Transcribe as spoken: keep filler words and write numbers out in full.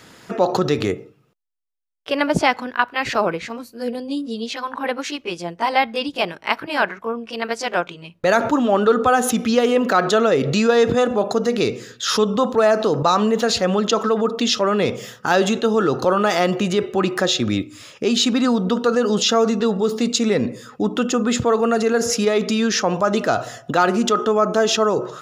পক্ষ থেকে। কেনাবেচা এখন আপনার শহরে, সমস্ত দৈনন্দিন জিনিস এখন ঘরে বসেই পেয়ে যান, তাহলে আর দেরি কেন? এখনই অর্ডার করুন কেনাবেচা ডট ইনে। ব্যারাকপুর মণ্ডলপাড়া সিপিআইএম কার্যালয়ে ডিওয়াইএফআই এর পক্ষ থেকে সদ্য প্রয়াত বাম নেতা শ্যামল চক্রবর্তীর স্মরণে আয়োজিত হলো করোনা অ্যান্টিজেপ পরীক্ষা শিবির। এই শিবিরে উদ্যোক্তাদের উৎসাহ দিতে উপস্থিত ছিলেন উত্তর চব্বিশ পরগনা জেলার সিআইটিইউ সম্পাদিকা গার্গী চট্টোপাধ্যায় সহ